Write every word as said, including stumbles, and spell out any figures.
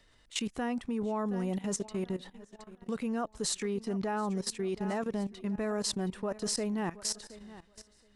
She thanked me warmly and hesitated, looking up the street and down the street in evident embarrassment what to say next.